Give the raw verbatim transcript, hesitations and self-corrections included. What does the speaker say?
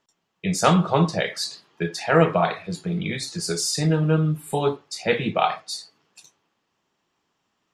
In some contexts, the terabyte has been used as a synonym for tebibyte.